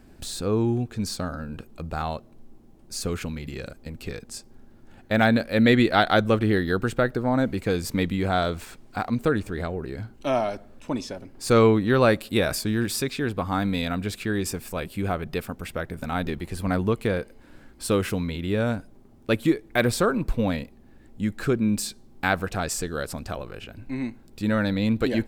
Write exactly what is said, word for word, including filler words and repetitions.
so concerned about social media and kids. And I and maybe I, I'd love to hear your perspective on it, because maybe you have, I'm thirty-three. How old are you? Uh, twenty-seven. So you're like, yeah, so you're six years behind me. And I'm just curious if like you have a different perspective than I do, because when I look at social media, like you, at a certain point, you couldn't advertise cigarettes on television. Mm-hmm. Do you know what I mean? But yeah. you,